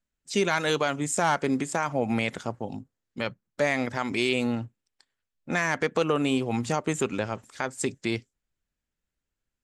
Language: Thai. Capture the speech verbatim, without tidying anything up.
ชื่อร้านเออร์บานพิซซ่าเป็นพิซซ่าโฮมเมดครับผมแบบแป้งทำเองหน้าเปปเปอโรนีผมชอบที่สุดเลยครับคลาสสิกดี